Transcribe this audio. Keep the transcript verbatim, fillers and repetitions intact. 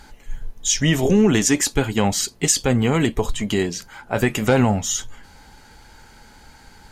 Suivront les expériences espagnole et portugaise, avec Valence.